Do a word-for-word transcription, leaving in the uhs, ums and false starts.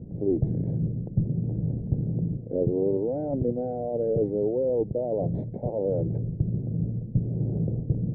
pieces. As we'll round him out as a well-balanced, tolerant